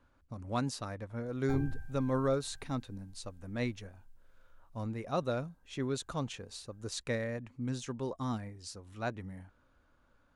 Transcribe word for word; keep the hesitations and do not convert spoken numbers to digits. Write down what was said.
On one side of her loomed the morose countenance of the Major. On the other she was conscious of the scared, miserable eyes of Vladimir.